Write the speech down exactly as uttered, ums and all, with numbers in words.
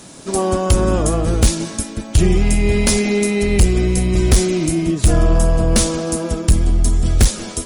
One, Jesus.